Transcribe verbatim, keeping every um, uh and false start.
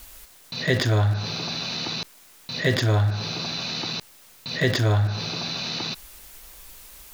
etwa, etwa, etwa.